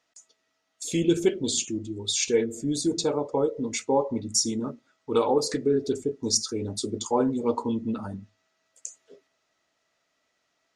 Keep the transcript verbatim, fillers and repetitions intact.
Viele Fitnessstudios stellen Physiotherapeuten und Sportmediziner oder ausgebildete Fitnesstrainer zur Betreuung ihrer Kunden ein.